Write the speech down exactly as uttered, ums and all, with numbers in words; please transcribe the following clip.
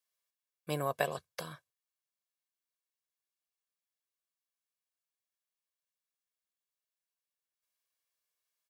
Minua pelottaa.